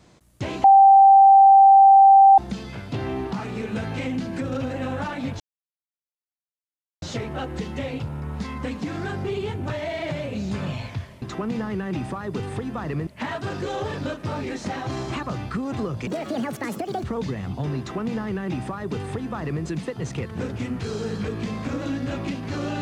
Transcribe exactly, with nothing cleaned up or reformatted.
Are you looking good or are you shape up to date? The European way. Yeah. twenty-nine ninety-five with free vitamins. Have a good look for yourself. Have a good look at European Health Spa's thirty day program. Only twenty-nine ninety-five with free vitamins and fitness kit. Looking good, looking good, looking good.